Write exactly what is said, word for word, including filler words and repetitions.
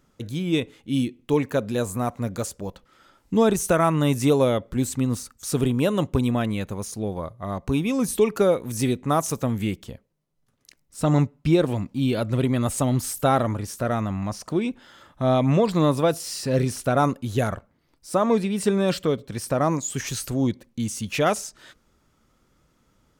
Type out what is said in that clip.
и только для знатных господ. Ну а ресторанное дело, плюс-минус в современном понимании этого слова, появилось только в девятнадцатом веке. Самым первым и одновременно самым старым рестораном Москвы можно назвать ресторан «Яр». Самое удивительное, что этот ресторан существует и сейчас.